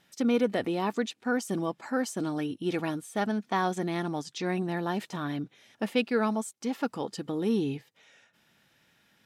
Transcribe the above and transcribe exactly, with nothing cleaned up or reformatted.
estimated that the average person will personally eat around seven thousand animals during their lifetime, a figure almost difficult to believe.